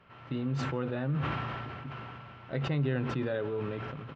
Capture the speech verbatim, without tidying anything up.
themes for them. I can't guarantee that I will make them.